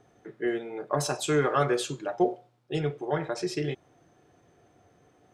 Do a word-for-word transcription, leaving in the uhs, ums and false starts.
une ossature en dessous de la peau et nous pouvons effacer ces lignes.